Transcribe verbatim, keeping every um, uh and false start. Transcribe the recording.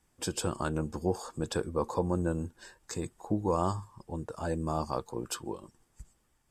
einen Bruch mit der überkommenen Keiku-ga- und Aymara-Kultur.